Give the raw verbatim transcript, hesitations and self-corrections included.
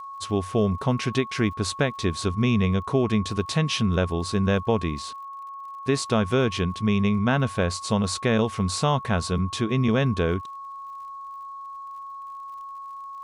will form contradictory perspectives of meaning according to the tension levels in their bodies. This divergent meaning manifests on a scale from sarcasm to innuendo.